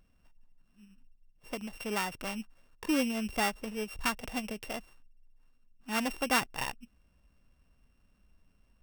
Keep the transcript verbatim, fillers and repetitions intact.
said Mister Losberne, cooling himself with his pocket handkerchief. "I almost forgot that."